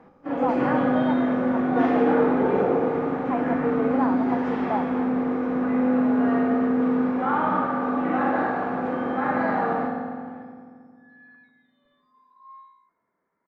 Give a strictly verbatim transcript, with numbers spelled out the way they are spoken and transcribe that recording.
ก่อนหน้านี้ยังทำตัวใครจะไปรู้ล่ะว่าเขาคิดแบบ